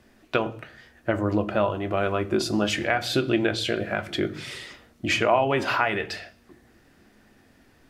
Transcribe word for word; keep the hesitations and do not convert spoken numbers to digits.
Don't ever lapel anybody like this unless you absolutely necessarily have to. You should always hide it.